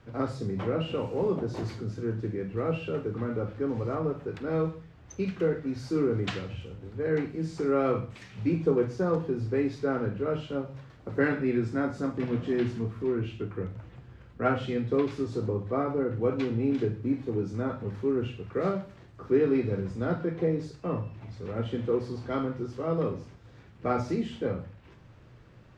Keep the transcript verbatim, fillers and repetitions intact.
Asimi drasha. All of this is considered to be a drasha. The Gemara Daf Gimel Aleph that no, Ikar Isura Midrasha. The very Isra of Bito itself is based on a drasha. Apparently, it is not something which is Mufurish B'Kra. Rashi and Tosfos are both bothered. What do you mean that Bito is not Mufurish B'Kra? Clearly, that is not the case. Oh, so Rashi and Tosfos comment as follows: Basishta.